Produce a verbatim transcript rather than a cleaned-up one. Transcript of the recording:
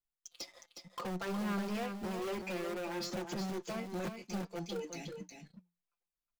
Konpainia handiek milioi euro gastatzen dute marketing kontuetan.